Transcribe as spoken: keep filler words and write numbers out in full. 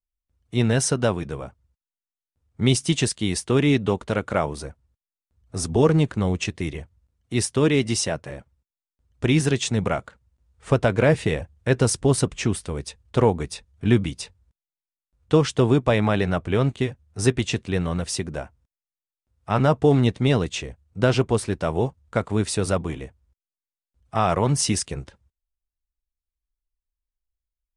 Инесса Давыдова. Мистические истории доктора Краузе. Сборник ноу четыре. История десятая. Призрачный брак. Фотография – это способ чувствовать, трогать, любить. То, что вы поймали на пленке, запечатлено навсегда. Она помнит мелочи, даже после того, как вы все забыли. Аарон Сискинд.